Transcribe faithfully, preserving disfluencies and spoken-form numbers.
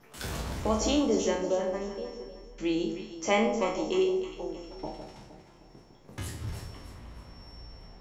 fourteenth December nineteen thirty-three, ten forty-eight.